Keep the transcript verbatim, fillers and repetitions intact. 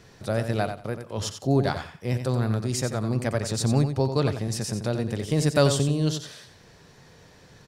a través de la red oscura. Esta es una noticia también que apareció hace muy poco. La Agencia Central de Inteligencia de Estados Unidos